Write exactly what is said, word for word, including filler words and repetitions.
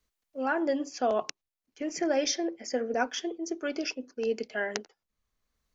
London saw cancellation as a reduction in the British nuclear deterrent.